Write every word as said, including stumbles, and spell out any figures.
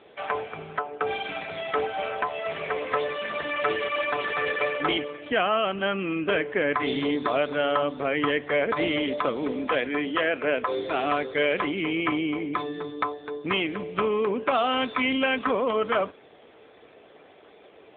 नित्यानंदकरी वरभयकरी सौंदर्य रत्नाकरी निर्दूताखिल घोर